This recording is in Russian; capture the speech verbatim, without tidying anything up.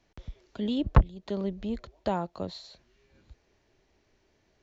клип литл биг такос